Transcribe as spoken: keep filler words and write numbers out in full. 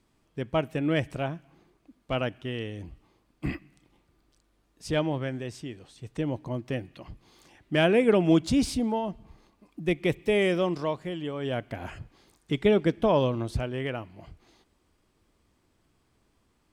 de parte nuestra para que seamos bendecidos y estemos contentos. Me alegro muchísimo de que esté don Rogelio hoy acá y creo que todos nos alegramos.